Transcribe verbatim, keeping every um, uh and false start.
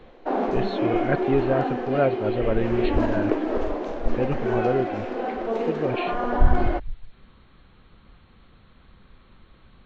به سرعت یه ظرف پر از غذا برای میش میدن. خیلی خوب، حالا بگو. خوب باش.